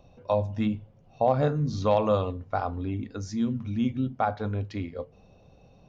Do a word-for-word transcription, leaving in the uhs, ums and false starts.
of the Hohenzollern family assumed legal paternity of